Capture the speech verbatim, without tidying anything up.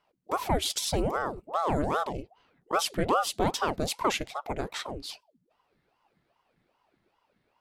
The first single, Be Your Lady, was produced by Tempest Puscica Productions.